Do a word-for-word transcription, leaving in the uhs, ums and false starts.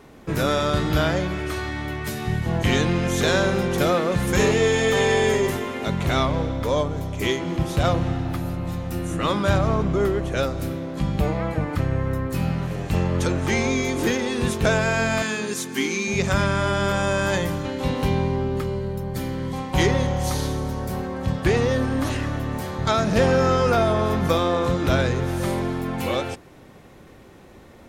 The night in Santa Fe, a cowboy came south from Alberta to leave his past behind. It's been a hell of a life, but